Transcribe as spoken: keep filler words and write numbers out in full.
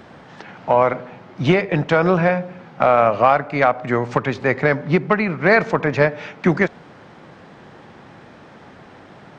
और ये इंटरनल है गार की, आप जो फुटेज देख रहे हैं ये बड़ी रेयर फुटेज है क्योंकि